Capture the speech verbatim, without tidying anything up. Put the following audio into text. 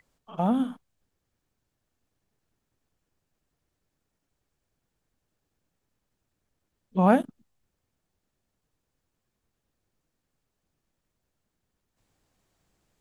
Ah, ouais.